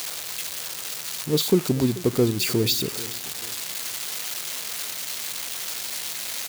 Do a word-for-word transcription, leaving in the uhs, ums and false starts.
Во сколько будет показывать холостяк?